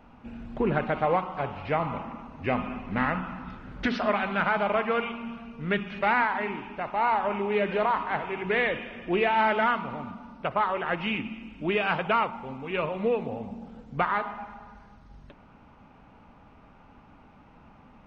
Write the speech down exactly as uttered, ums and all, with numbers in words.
كلها تتوقد جمر جمر. نعم، تشعر ان هذا الرجل متفاعل تفاعل ويا جراح اهل البيت ويا آلامهم، تفاعل عجيب، ويا اهدافهم ويا همومهم. بعد